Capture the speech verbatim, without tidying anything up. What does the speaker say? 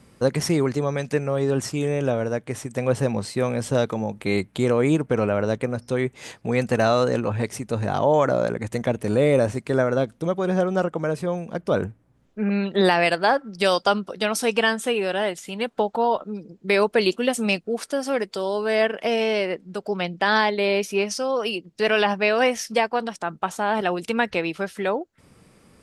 La verdad que sí, últimamente no he ido al cine, la verdad que sí tengo esa emoción, esa como que quiero ir, pero la verdad que no estoy muy enterado de los éxitos de ahora, de lo que está en cartelera, así que la verdad, ¿tú me podrías dar una recomendación actual? Mm, La verdad, yo tampoco, yo no soy gran seguidora del cine, poco mm, veo películas, me gusta sobre todo ver eh, documentales y eso, y, pero las veo es ya cuando están pasadas. La última que vi fue Flow,